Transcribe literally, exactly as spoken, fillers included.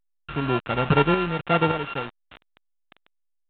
Su Luca, da Brodoi, mercato vale sciolto.